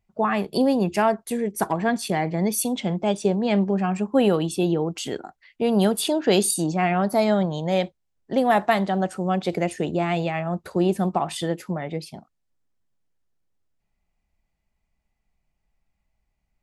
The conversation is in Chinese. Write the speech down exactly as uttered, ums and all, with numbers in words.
刮一，因为你知道，就是早上起来人的新陈代谢，面部上是会有一些油脂的，就是你用清水洗一下，然后再用你那另外半张的厨房纸给它水压一压，然后涂一层保湿的出门就行了。